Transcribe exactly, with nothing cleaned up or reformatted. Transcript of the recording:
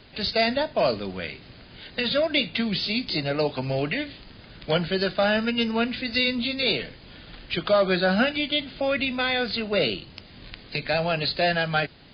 to stand up all the way. There's only two seats in a locomotive, one for the fireman and one for the engineer. Chicago's one hundred forty miles away. Think I want to stand on my